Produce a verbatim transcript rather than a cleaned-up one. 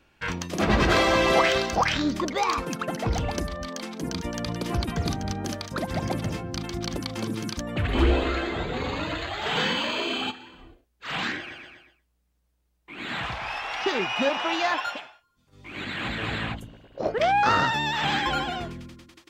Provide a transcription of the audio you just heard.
He's the best. Too good for you?